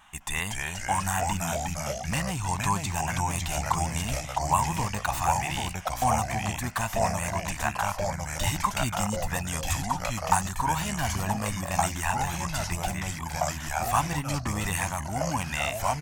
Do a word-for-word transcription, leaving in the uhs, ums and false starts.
ite ona ndini mena ihoto njigana mweke ikoini wa guthondeka family ona kungituika atĩ nĩmegũtigana kĩhiko kĩngĩnyitithanio tu angĩkorwo hena andũ arĩa maiguithanirie hatarĩ gũtindĩkĩrĩrio family nĩ ũndũ wĩrehaga guo mwene